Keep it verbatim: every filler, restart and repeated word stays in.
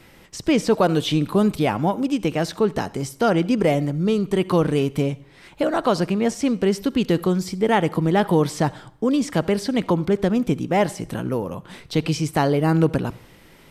Spesso quando ci incontriamo mi dite che ascoltate storie di brand mentre correte. È una cosa che mi ha sempre stupito, è considerare come la corsa unisca persone completamente diverse tra loro. C'è chi si sta allenando per la